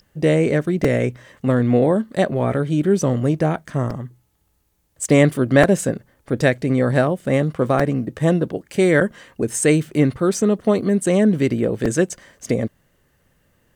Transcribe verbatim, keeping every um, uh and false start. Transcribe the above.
Day every day. Learn more at water heaters only dot com. Stanford Medicine, protecting your health and providing dependable care with safe in-person appointments and video visits. Stanford